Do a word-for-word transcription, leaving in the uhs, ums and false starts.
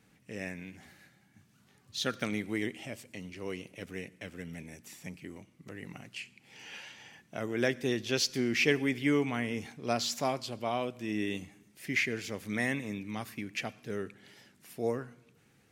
And certainly we have enjoyed every every minute. Thank you very much. I would like to just to share with you my last thoughts about the fishers of men in Matthew chapter four.